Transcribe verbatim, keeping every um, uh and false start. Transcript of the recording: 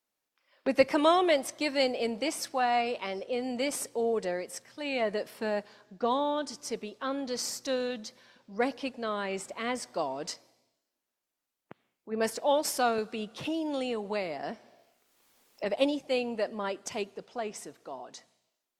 With the commandments given in this way and in this order, it's clear that for God to be understood, recognized as God, we must also be keenly aware of anything that might take the place of God